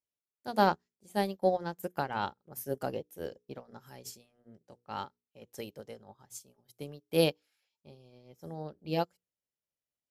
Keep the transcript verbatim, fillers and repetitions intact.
ただ、実際にこう夏からまあ数ヶ月いろんな配信とか、えーツイートでの発信をしてみて、えーそのリアク